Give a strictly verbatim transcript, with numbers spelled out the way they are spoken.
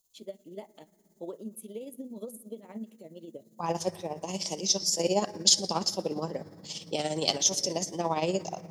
ده، لأ، هو أنتِ لازم غصبٍ عنِّك تعملي ده. وعلى فكرة ده هيخلّيه شخصية مش متعاطفة بالمرّة، يعني أنا شُفت ناس نوعية